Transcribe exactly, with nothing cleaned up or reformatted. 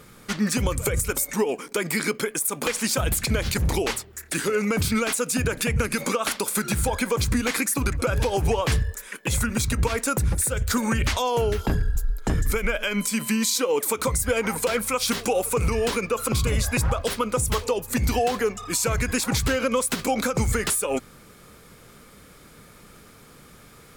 Jemand wegslaps, Bro, dein Gerippe ist zerbrechlicher als Knäckebrot. Die Höllenmenschenlines hat jeder Gegner gebracht, doch für die Forkivat-Spiele kriegst du den Bad Boy Award. Ich fühl mich gebeitet, Zachary auch. Wenn er M T V schaut, verkockst mir eine Weinflasche, boah, verloren. Davon steh ich nicht mehr auf, Mann, das war dope wie Drogen. Ich jage dich mit Speeren aus dem Bunker, du Wichser.